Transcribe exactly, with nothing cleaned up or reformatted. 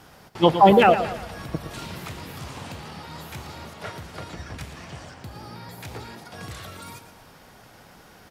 You'll find out.